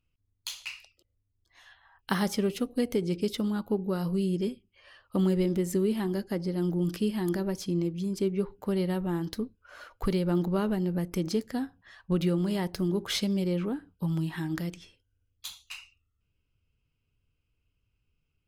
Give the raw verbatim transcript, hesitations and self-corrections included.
Aha kiro ky'okwetegyeka eky'omwaka ogwahwire, omwebembezi w'eihanga akagira ngu nk'eihanga bakiine bingi eby'okukorera abantu kureeba ngu baaba nibategyeka buri omwe yaatunga okushemererwa omu ihanga rye.